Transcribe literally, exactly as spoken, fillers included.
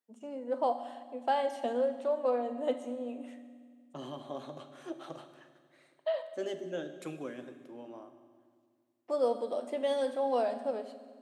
你进去之后，你发现全都是中国人在经营。哦，在那边的中国人很多吗？不多不多，这边的中国人特别少。